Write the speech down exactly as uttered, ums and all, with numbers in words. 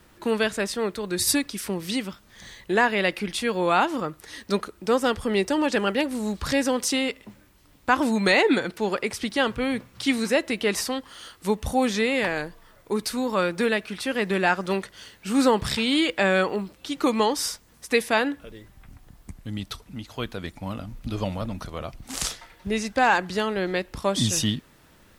conversation autour de ceux qui font vivre l'art et la culture au Havre. Donc, dans un premier temps, moi, j'aimerais bien que vous vous présentiez par vous-même pour expliquer un peu qui vous êtes et quels sont vos projets euh, autour de la culture et de l'art. Donc, je vous en prie, euh, on, qui commence ? Stéphane ? Allez. Le micro, micro est avec moi, là, devant moi, donc voilà. N'hésite pas à bien le mettre proche. Ici.